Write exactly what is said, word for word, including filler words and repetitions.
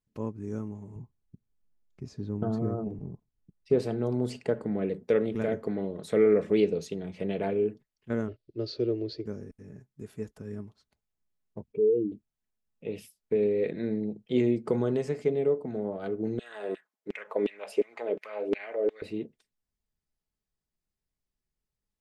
pop, digamos, qué sé yo, música Ah, como, sí, o sea, no música como electrónica, claro, como solo los ruidos, sino en general. claro, no solo música de, de fiesta, digamos. Ok. Este, mm, y como en ese género, como alguna recomendación que me puedas dar o algo así.